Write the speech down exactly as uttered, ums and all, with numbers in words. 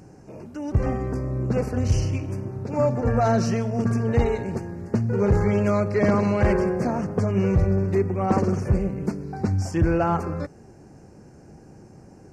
Doudou, réfléchis, mon courage j'ai retourné. Refus dans le cœur, moi qui t'attends, des bras ouverts. C'est là.